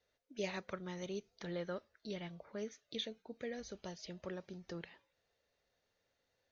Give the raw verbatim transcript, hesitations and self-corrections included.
Viaja por Madrid, Toledo y Aranjuez y recupera su pasión por la pintura.